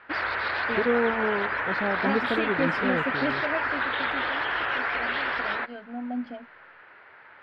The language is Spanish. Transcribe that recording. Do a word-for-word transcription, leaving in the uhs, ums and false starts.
Pero, o sea, ¿dónde Ah, está la sí, que es, evidencia que de se que... secuestran narcisistas, secuestran a otros, Dios, no manches.